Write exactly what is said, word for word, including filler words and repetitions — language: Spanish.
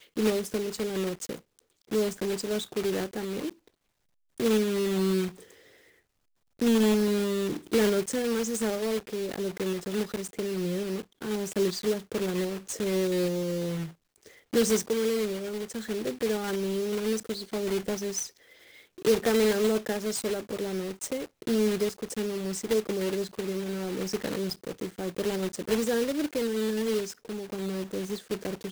y me gusta mucho la noche. Me gusta mucho la oscuridad también. Mm, mm, la noche además es algo al que, a lo que muchas mujeres tienen miedo, ¿no? A salir solas por la noche. No sé, es como le miedo a mucha gente, pero a mí una de mis cosas favoritas es ir caminando a casa sola por la noche y ir escuchando música y como ir descubriendo nueva música en Spotify por la noche, precisamente porque no hay nadie, es como cuando puedes disfrutar tú